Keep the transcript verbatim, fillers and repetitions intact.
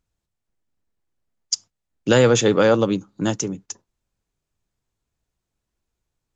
لا يا باشا، يبقى يلا بينا نعتمد.